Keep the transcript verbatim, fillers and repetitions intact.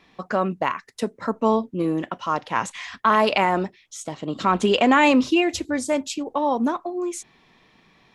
Welcome back to Purple Noon, a podcast. I am Stephanie Conti, and I am here to present you all not only